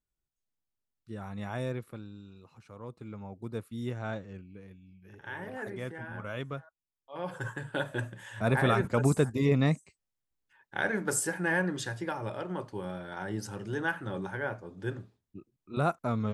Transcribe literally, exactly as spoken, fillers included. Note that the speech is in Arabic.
يعني عارف الحشرات اللي موجودة فيها ال ال عارف الحاجات يعني. المرعبة. اه. عارف عارف العنكبوتة بس. قد ايه هناك؟ عارف بس احنا يعني مش هتيجي على قرمط وهيظهر لنا احنا ولا حاجة هتقضينا. لا،